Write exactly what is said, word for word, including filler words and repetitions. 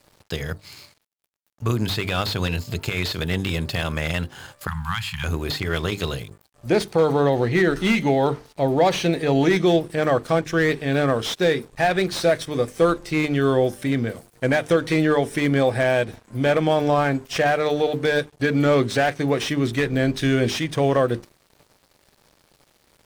there. Budensieck also went into the case of an Indian town man from Russia who was here illegally. This pervert over here, Igor, a Russian illegal in our country and in our state, having sex with a thirteen-year-old female. And that thirteen-year-old female had met him online, chatted a little bit, didn't know exactly what she was getting into, and she told our det-